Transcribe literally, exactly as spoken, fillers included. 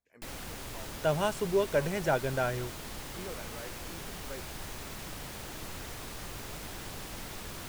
तव्हां सुबुह कॾहिं जाॻंदा आहियो?